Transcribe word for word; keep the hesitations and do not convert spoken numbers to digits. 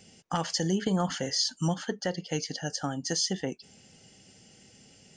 After leaving office, Mofford dedicated her time to civic.